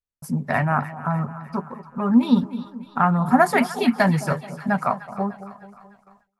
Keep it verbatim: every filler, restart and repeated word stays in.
すみたいな、あの、ところに、あの、話を聞きに行ったんですよ。なんか、こう